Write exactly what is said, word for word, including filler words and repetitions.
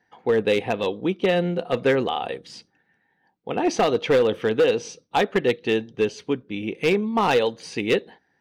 where they have a weekend of their lives. When I saw the trailer for this, I predicted this would be a mild see-it,